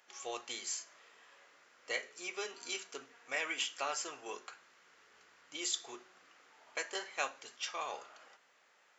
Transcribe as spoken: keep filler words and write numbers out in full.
for this, that even if the marriage doesn't work, this could better help the child